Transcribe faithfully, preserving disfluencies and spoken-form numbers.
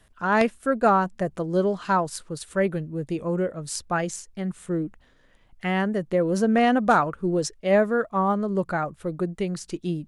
I forgot that the little house was fragrant with the odor of spice and fruit, and that there was a man about who was ever on the lookout for good things to eat.